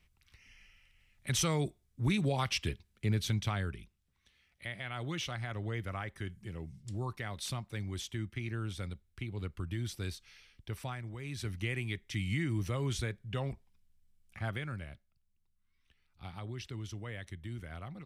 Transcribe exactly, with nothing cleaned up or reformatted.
And so we watched it in its entirety. And I wish I had a way that I could, you know, work out something with Stu Peters and the people that produce this to find ways of getting it to you, those that don't have internet. I, I wish there was a way I could do that. I'm going to